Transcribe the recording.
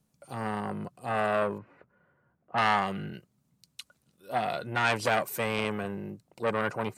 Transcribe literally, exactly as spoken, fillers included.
um, of um, uh, Knives Out fame and Blade Runner twenty